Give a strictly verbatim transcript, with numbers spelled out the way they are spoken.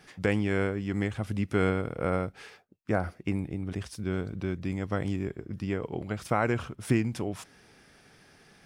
Ben je je meer gaan verdiepen uh, ja, in, in wellicht de, de dingen waarin je, die je onrechtvaardig vindt? Of...